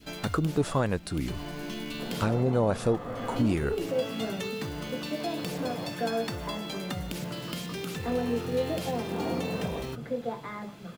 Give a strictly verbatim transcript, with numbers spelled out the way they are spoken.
I couldn't define it to you. I only know I felt queer. And when you breathe it in, you could get asthma.